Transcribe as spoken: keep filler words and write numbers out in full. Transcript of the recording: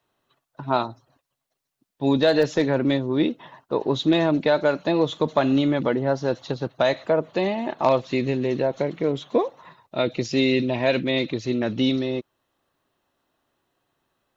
हाँ, पूजा जैसे घर में हुई तो उसमें हम क्या करते हैं, उसको पन्नी में बढ़िया से अच्छे से पैक करते हैं और सीधे ले जा करके उसको अ, किसी नहर में, किसी नदी में